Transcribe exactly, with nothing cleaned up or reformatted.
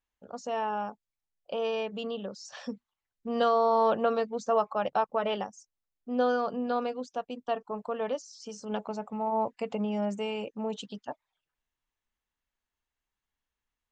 o sea, eh, vinilos. No, no me gusta o acuare- acuarelas. No, no me gusta pintar con colores, sí es una cosa como que he tenido desde muy chiquita.